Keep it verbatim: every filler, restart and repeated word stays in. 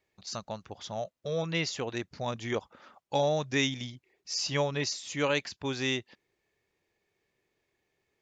cinquante pour cent. On est sur des points durs en daily. Si on est surexposé,